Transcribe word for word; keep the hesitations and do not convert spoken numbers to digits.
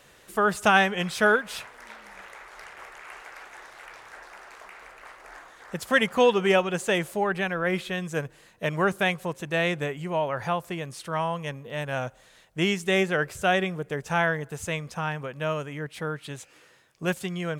First time in church. It's pretty cool to be able to say four generations, and, and we're thankful today that you all are healthy and strong, and, and uh, these days are exciting, but they're tiring at the same time, but know that your church is lifting you and